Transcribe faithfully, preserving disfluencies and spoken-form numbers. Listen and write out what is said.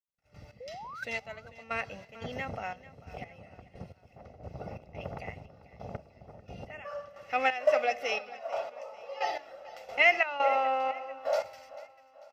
Gusto niya talaga kumain. Kanina pa. Yaya. Ay, kain. Tara. Kama natin sa vlog sa inyo. Hello!